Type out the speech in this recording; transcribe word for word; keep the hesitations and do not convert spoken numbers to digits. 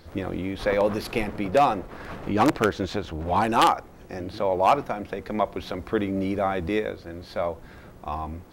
You know, you say, oh, this can't be done. A young person says, why not? And so a lot of times they come up with some pretty neat ideas. And so um,